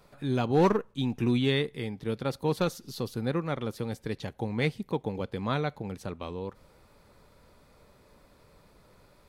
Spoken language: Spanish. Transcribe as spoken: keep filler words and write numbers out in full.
labor incluye, entre otras cosas, sostener una relación estrecha con México, con Guatemala, con El Salvador.